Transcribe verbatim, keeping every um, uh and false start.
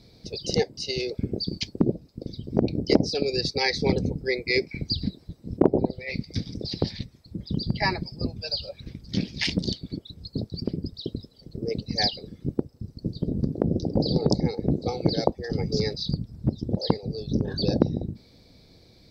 to attempt to get some of this nice, wonderful green goop. I'm going to make kind of a little bit of a, make it happen. I'm going to kind of foam it up here in my hands. Probably going to lose a little bit.